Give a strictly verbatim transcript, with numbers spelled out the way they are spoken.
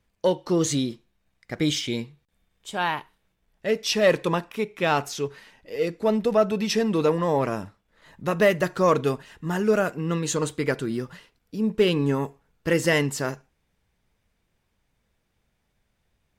o così, capisci? Cioè... Eh certo, ma che cazzo, è quanto vado dicendo da un'ora. Vabbè, d'accordo, ma allora non mi sono spiegato io. Impegno, presenza...